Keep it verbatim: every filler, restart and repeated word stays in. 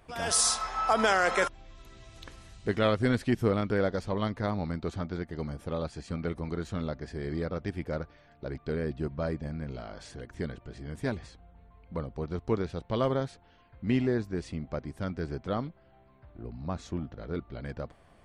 America. Declaraciones que hizo delante de la Casa Blanca momentos antes de que comenzara la sesión del Congreso en la que se debía ratificar la victoria de Joe Biden en las elecciones presidenciales. Bueno, pues después de esas palabras, miles de simpatizantes de Trump, los más ultras del planeta,